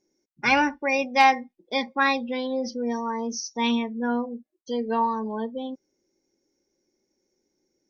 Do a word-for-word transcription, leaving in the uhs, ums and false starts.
I'm afraid that if my dream is realized, I have no to go on living.